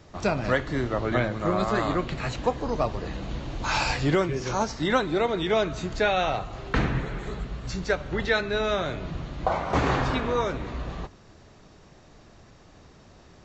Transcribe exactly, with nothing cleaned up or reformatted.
잖아요. 브레이크가 걸리는구나. 네, 그러면서 이렇게 다시 거꾸로 가버려요. 아, 이런 사, 이런 여러분 이런 진짜 진짜 보이지 않는 팁은